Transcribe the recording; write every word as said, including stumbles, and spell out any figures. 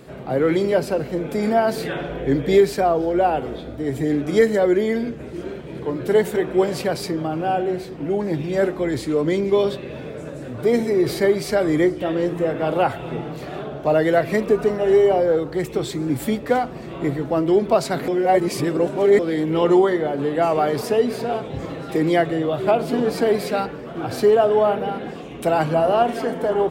Aerolíneas Argentinas empieza a volar desde el diez de abril con tres frecuencias semanales, lunes, miércoles y domingos, desde Ezeiza directamente a Carrasco. Para que la gente tenga idea de lo que esto significa, es que cuando un pasajero de Noruega llegaba a Ezeiza, tenía que bajarse de Ezeiza, hacer aduana, trasladarse hasta el aeropuerto